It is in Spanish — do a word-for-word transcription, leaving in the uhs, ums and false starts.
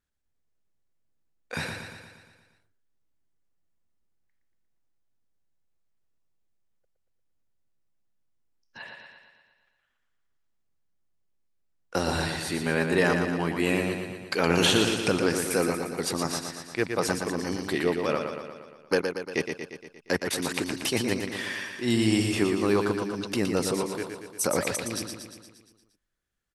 Ay, sí, me vendría muy bien hablar, tal vez hablar con personas que pasen por lo mismo que yo para ver que hay personas que me entienden. Y yo no digo que no me entienda, solo que sabes que